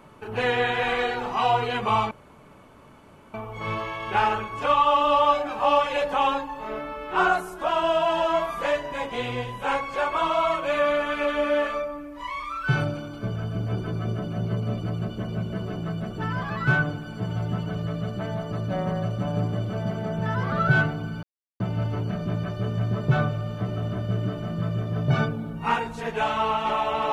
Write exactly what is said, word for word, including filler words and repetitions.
دلهای ما در جانهایتان از تو زندگی زد جماله. هرچه در